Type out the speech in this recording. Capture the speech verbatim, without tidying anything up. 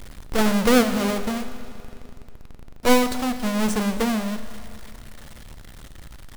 Down there, however, all talking was in vain.